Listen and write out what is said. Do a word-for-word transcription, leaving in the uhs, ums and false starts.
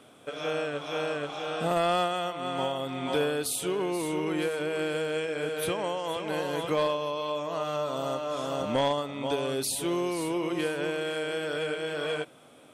مانده سوی تو نگاهم، مانده سوی